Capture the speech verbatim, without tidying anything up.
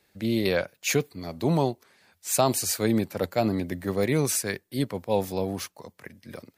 Бея что-то надумал, сам со своими тараканами договорился и попал в ловушку определенно.